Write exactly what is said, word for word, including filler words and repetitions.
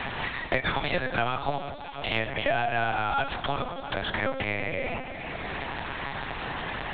compañeros de trabajo y enviar a, a su pueblo. Entonces creo que